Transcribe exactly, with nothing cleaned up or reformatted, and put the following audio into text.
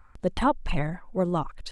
The top pair were locked.